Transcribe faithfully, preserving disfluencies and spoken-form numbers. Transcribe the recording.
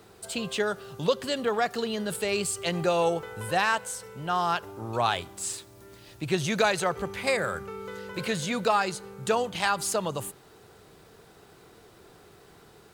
teacher, look them directly in the face and go, that's not right. Because you guys are prepared. Because you guys don't have some of the